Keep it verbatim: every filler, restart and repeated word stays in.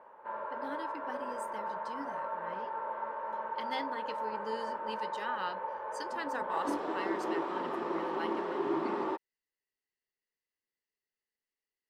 But not everybody is there to do that, right? And then, like, if we lose, leave a job, sometimes our boss will hire us back on if we really like it.